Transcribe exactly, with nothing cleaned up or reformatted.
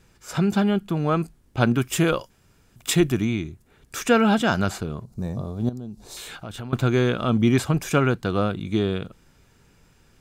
삼, 사 년 동안 반도체 업체들이 투자를 하지 않았어요. 네. 어, 왜냐하면 아, 잘못하게 아, 미리 선투자를 했다가 이게